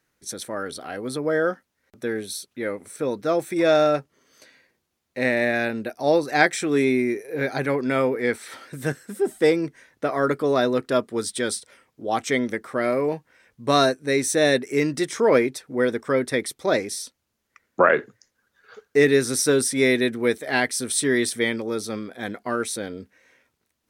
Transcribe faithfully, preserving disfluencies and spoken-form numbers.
as far as I was aware. There's, you know, Philadelphia, and all actually, I don't know if the, the thing, the article I looked up was just Watching the Crow, but they said in Detroit, where The Crow takes place, right, it is associated with acts of serious vandalism and arson.